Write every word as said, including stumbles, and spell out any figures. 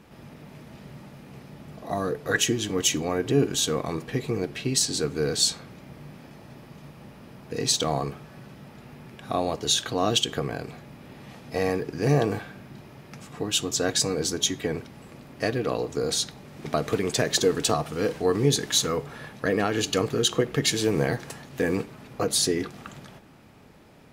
are, are choosing what you want to do. So I'm picking the pieces of this based on how I want this collage to come in. And then, of course, what's excellent is that you can edit all of this by putting text over top of it or music. So right now I just dumped those quick pictures in there. Then let's see